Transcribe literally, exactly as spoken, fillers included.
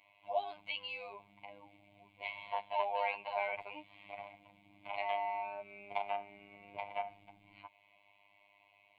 holding you, a boring person. Um,